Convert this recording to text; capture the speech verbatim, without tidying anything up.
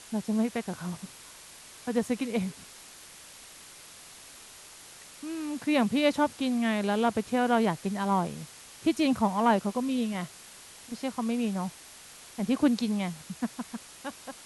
เราจะไม่ไปกับเขาเราจะซื้อกินเองอืมคืออย่างพี่ชอบกินไงแล้วเราไปเที่ยวเราอยากกินอร่อยที่จีนของอร่อยเขาก็มีไงไม่ใช่เขาไม่มีเนาะอย่างที่คุณกินไง